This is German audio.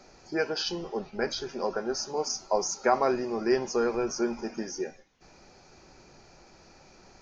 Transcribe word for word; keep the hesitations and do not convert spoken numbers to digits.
tierischen und menschlichen Organismus aus Gamma-Linolensäure synthetisiert.